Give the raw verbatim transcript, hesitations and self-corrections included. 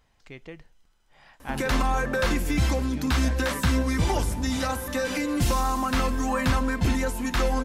Skated. And get my baby if you come to the test, we must the ask in farm and not growing on me place we don't.